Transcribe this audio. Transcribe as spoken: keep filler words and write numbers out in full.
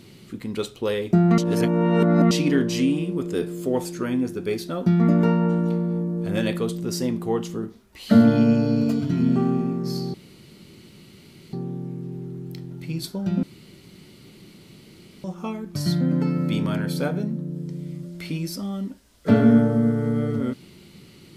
If we can just play this cheater G with the fourth string as the bass note, and then it goes to the same chords for peace. Peaceful hearts, B minor seven, peace on earth.